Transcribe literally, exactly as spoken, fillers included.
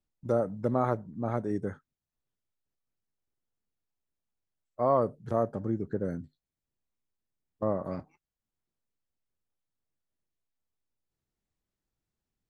ده ده معهد معهد ايه ده؟ اه، بتاع التمريض وكده يعني. اه اه.